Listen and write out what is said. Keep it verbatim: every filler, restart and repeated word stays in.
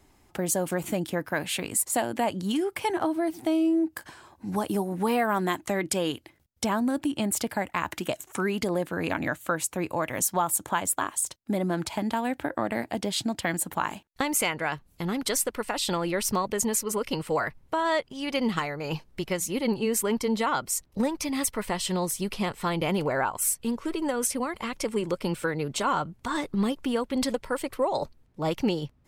Overthink your groceries so that you can overthink what you'll wear on that third date. Download the Instacart app to get free delivery on your first three orders while supplies last. Minimum ten dollars per order. Additional terms apply. I'm Sandra, and I'm just the professional your small business was looking for. But you didn't hire me because you didn't use LinkedIn Jobs. LinkedIn has professionals you can't find anywhere else, including those who aren't actively looking for a new job, but might be open to the perfect role, like me.